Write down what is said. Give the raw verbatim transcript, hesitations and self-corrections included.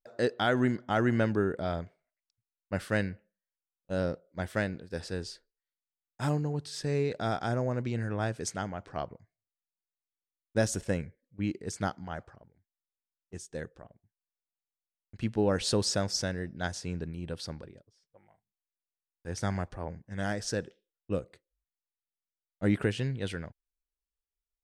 I rem- I remember uh, my friend, uh, my friend that says, I don't know what to say. Uh, I don't want to be in her life. It's not my problem. That's the thing. We It's not my problem. It's their problem. People are so self-centered, not seeing the need of somebody else. Come on. It's not my problem. And I said, look, are you Christian? Yes or no?